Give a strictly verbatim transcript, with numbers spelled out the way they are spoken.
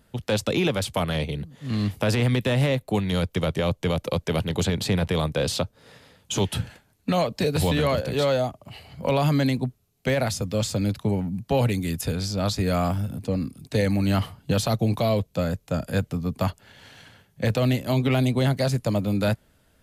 suhteesta Ilves-faneihin. Mm. Tai siihen, miten he kunnioittivat ja ottivat, ottivat niin kuin siinä tilanteessa sut. No tietysti joo, joo, ja ollaanhan me niin kuin perässä tuossa nyt, kun pohdinkin itse asiassa asiaa tuon Teemun ja, ja Sakun kautta, että, että, tota, että on, on kyllä niin kuin ihan käsittämätöntä, että